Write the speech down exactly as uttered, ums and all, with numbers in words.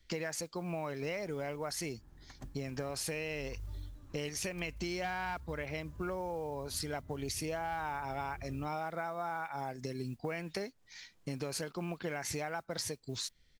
quería ser como el héroe, algo así. Y entonces él se metía, por ejemplo, si la policía no agarraba al delincuente, entonces él como que le hacía la persecución